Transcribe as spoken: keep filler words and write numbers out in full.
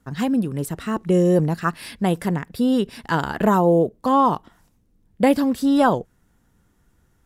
ให้มันอยู่ในสภาพเดิมนะคะในขณะที่เราก็ได้ท่องเที่ยว